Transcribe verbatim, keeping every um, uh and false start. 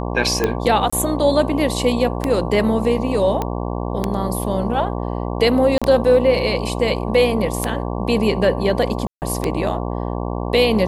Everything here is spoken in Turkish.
derslerin? Ya aslında olabilir, şey yapıyor, demo veriyor. Ondan sonra demoyu da böyle işte beğenirsen bir ya da, ya da iki ders veriyor. Beğenirsen